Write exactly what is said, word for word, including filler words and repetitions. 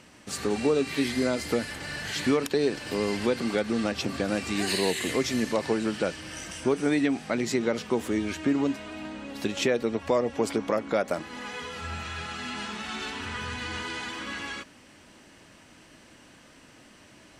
года, две тысячи двенадцатого, четвертый в этом году на чемпионате Европы. Очень неплохой результат. Вот мы видим, Алексей Горшков и Игорь Шпильман встречают эту пару после проката.